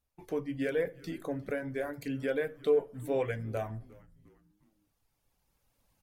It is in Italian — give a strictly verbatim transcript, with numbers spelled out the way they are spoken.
Il gruppo di dialetti comprende anche il dialetto Volendam.